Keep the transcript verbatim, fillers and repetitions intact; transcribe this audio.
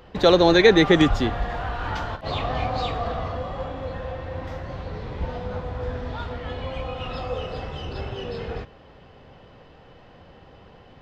চলো তোমাদেরকে দেখে দিচ্ছি।